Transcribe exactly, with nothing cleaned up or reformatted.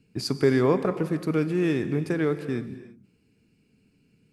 e superior para a prefeitura de, do interior aqui.